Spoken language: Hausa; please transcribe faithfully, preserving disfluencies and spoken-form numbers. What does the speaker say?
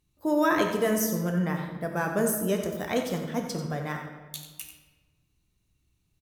Kowa a gidansu murna da babansu ya tafi aikin hajjin bana.